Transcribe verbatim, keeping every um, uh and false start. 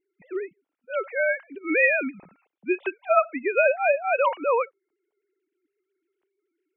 Okay, man, this is tough because I, I, I don't know it.